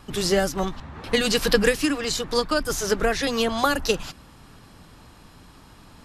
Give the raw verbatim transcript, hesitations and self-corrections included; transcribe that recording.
энтузиазмом. Люди фотографировались у плаката с изображением марки